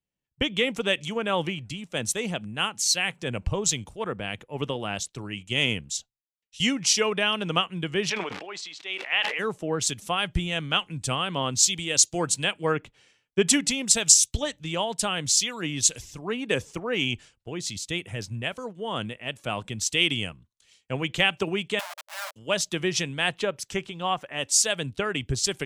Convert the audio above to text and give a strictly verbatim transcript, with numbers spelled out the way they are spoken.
Big game for that U N L V defense. They have not sacked an opposing quarterback over the last three games. Huge showdown in the Mountain Division with Boise State at Air Force at five p.m. Mountain Time on C B S Sports Network. The two teams have split the all-time series three to three. Boise State has never won at Falcon Stadium. And we cap the weekend West Division matchups kicking off at seven thirty Pacific